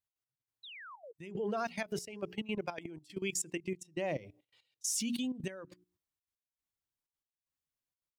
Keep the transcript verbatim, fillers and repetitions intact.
They will not have the same opinion about you in two weeks that they do today. Seeking their